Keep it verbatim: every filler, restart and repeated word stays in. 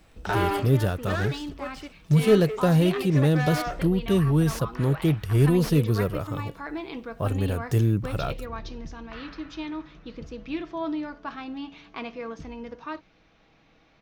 देखने जाता हूँ, मुझे लगता है कि मैं बस टूटे हुए सपनों के ढेरों से गुजर रहा हूँ और मेरा दिल भरा था।